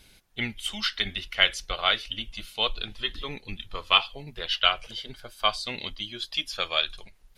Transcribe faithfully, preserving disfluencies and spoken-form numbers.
Im Zuständigkeitsbereich liegt die Fortentwicklung und Überwachung der staatlichen Verfassung und die Justizverwaltung.